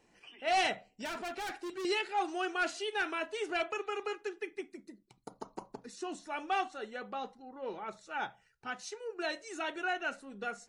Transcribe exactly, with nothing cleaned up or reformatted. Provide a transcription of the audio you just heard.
Э, я пока к тебе ехал, мой машина, Матис, все сломался, ебал твой рот, оса. Почему, блядь, иди забирай на свой дос...